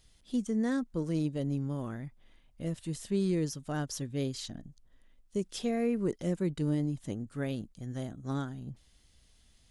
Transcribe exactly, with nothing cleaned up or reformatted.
He did not believe anymore, after three years of observation, that Carrie would ever do anything great in that line.